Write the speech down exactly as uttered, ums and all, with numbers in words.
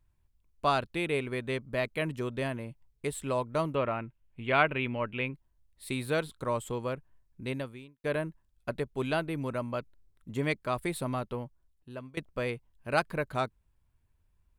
ਭਾਰਤੀ railway ਦੇ backend ਜੋਧਿਆਂ ਨੇ ਇਸ ਲੌਕਡਾਊਨ ਦੌਰਾਨ ਯਾਰਡ ਰੀਮਾਡਲਿੰਗ, ਸੀਜਰਜ਼ ਕ੍ਰੌਸਓਵਰ ਦੇ ਨਵੀਨੀਕਰਨ ਅਤੇ ਪੁਲ਼ਾਂ ਦੀ ਮੁਰੰਮਤ ਜਿਵੇਂ ਕਾਫ਼ੀ ਸਮਾਂ ਤੋਂ ਲੰਬਿਤ ਪਏ ਰੱਖ ਰਖਾਅ